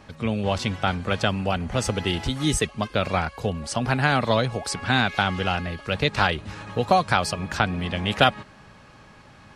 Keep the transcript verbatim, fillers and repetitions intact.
กรุงวอชิงตันประจำวันพฤหัสบดีที่ยี่สิบมกราคมสองพันห้าร้อยหกสิบห้าตามเวลาในประเทศไทยหัวข้อข่าวสำคัญมีดังนี้ครับ